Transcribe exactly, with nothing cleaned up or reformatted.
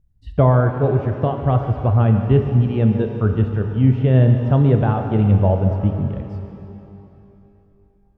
start? What was your thought process behind this medium for distribution? Tell me about getting involved in speaking gigs.